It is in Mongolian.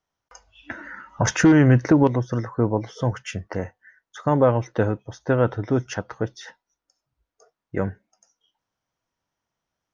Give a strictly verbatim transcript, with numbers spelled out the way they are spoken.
Орчин үеийн мэдлэг боловсрол бүхий боловсон хүчинтэй, зохион байгуулалтын хувьд бусдыгаа төлөөлж чадах биз юм.